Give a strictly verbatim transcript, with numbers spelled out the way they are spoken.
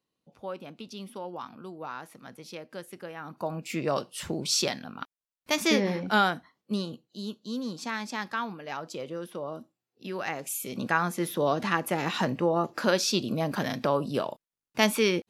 活一点，毕竟说网络啊什么这些各式各样的工具又出现了嘛。但是呃，你以以你像像刚刚我们了解就是说 U X 你刚刚是说它在很多科系里面可能都有，但是